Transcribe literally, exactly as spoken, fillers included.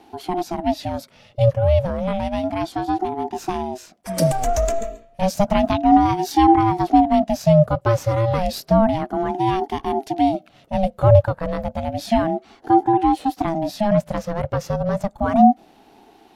y servicios, incluido en la Ley de Ingresos dos mil veintiséis. Este treinta y uno de diciembre del dos mil veinticinco pasará a la historia como el día en que M T V, el icónico canal de televisión, concluyó sus transmisiones tras haber pasado más de cuarenta